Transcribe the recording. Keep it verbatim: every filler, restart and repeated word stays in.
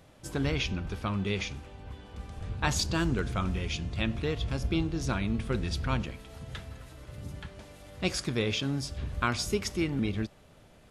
Installation of the foundation. A standard foundation template has been designed for this project. Excavations are sixteen meters